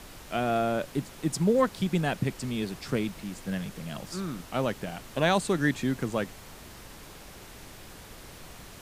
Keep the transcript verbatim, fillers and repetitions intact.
Uh, it's it's more keeping that pick to me as a trade piece than anything else. Mm, I like that, and I also agree too because like